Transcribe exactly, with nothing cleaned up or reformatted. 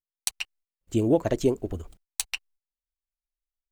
Jeng wo kata chieng' opodho.